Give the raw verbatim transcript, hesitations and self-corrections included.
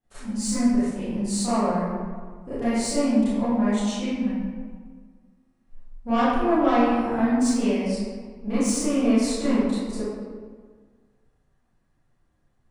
and sympathy in sorrow that they seemed almost human. Wiping away her own tears, Miss Celia stooped to